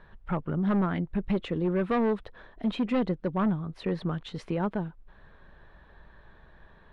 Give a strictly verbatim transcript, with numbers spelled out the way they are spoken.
problem her mind perpetually revolved, and she dreaded the one answer as much as the other.